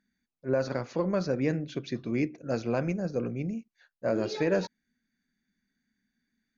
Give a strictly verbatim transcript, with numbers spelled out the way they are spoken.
Les reformes havien substituït les làmines d'alumini de les esferes.